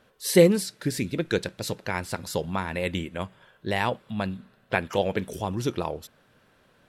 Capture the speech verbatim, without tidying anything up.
เซนส์คือสิ่งที่มันเกิดจากประสบการณ์สั่งสมมาในอดีตเนาะแล้วมันกลั่นกรองมาเป็นความรู้สึกเรา